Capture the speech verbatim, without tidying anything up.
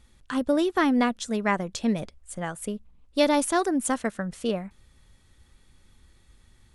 "I believe I am naturally rather timid," said Elsie, "yet I seldom suffer from fear."